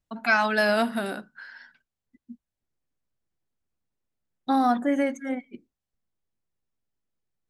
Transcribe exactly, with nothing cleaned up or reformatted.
糟糕了。哦，对对对，